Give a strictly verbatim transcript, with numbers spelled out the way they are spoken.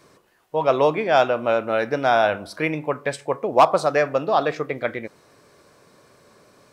ಹೋಗಿ ಅಲ್ಲಿ ಹೋಗಿ ಇದನ್ನು ಸ್ಕ್ರೀನಿಂಗ್ ಕೊಟ್ಟು ಟೆಸ್ಟ್ ಕೊಟ್ಟು ವಾಪಸ್ ಅದೇ ಬಂದು ಅಲ್ಲೇ ಶೂಟಿಂಗ್ ಕಂಟಿನ್ಯೂ